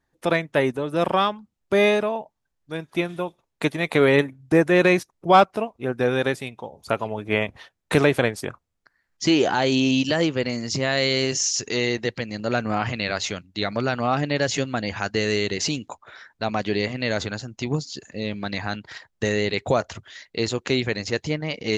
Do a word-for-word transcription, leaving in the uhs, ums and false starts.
treinta y dos de RAM, pero no entiendo qué tiene que ver el D D R cuatro y el D D R cinco. O sea, como que, ¿qué es la diferencia? Sí, ahí la diferencia es eh, dependiendo de la nueva generación. Digamos, la nueva generación maneja D D R cinco. La mayoría de generaciones antiguas eh, manejan D D R cuatro. ¿Eso qué diferencia tiene?